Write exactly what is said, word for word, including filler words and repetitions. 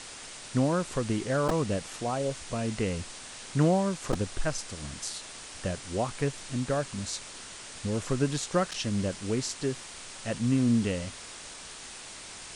nor for the arrow that flieth by day, nor for the pestilence that walketh in darkness, nor for the destruction that wasteth at noonday.